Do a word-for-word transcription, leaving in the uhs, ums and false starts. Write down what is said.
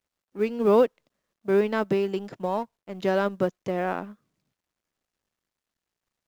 Ring Road, Marina Bay Link Mall and Jalan Bahtera.